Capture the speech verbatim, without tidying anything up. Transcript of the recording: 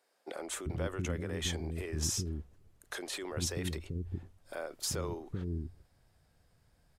and food and beverage regulation is consumer safety. Uh, so